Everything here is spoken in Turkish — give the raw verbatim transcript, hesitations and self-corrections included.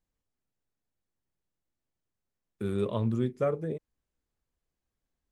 Ee, Android'lerde